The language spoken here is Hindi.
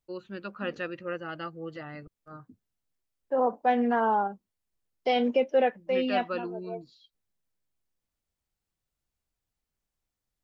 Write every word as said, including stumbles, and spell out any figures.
तो उसमें तो खर्चा भी थोड़ा ज्यादा हो जाएगा। तो अपन टेन के तो रखते ही हैं ग्लिटर अपना बजट। बलून्स।